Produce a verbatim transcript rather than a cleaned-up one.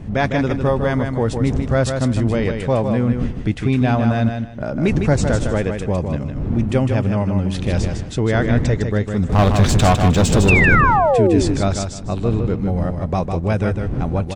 Back end of the program, of course, Meet the Press comes your way at twelve noon. Between now and then, uh, Meet the Press starts right at twelve noon. We don't have a normal newscast, so we are going to take a break from the politics talk in just a little bit to discuss a little bit more about the weather and what